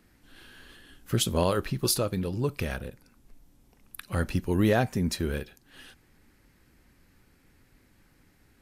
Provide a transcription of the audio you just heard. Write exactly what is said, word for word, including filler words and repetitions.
First of all, are people stopping to look at it? Are people reacting to it?